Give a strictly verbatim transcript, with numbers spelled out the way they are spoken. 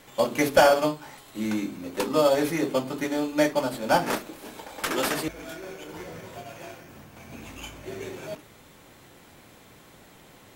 orquestarlo y meterlo a ver si de pronto tiene un eco nacional. No sé si...